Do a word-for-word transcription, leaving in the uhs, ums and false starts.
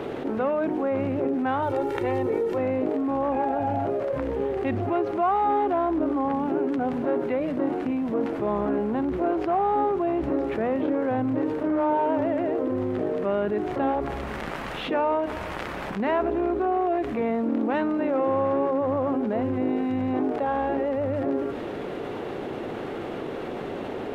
Though it weighed not a penny, weighed more, it was bought on the morn of the day that he was born, and 'twas always his treasure and his pride. But it stopped short, never to go again, when the old man died.